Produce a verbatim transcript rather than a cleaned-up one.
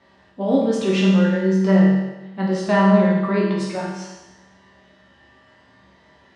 Old Mister Shimerda is dead, and his family are in great distress.